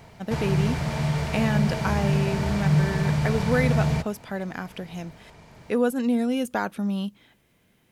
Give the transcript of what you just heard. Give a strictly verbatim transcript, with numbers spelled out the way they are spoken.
another baby, and I remember I was worried about the postpartum after him. It wasn't nearly as bad for me.